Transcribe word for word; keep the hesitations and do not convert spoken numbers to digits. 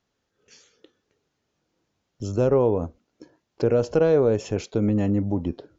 здорово ты расстраиваешься что меня не будет